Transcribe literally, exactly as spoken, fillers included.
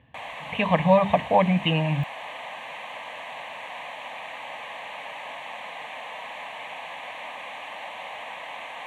พี่ขอโทษขอโทษจริงๆ